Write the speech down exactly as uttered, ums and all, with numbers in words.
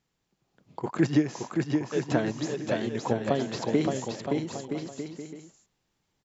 Cockroaches, cockroaches, times, time, confined space, space, space, space.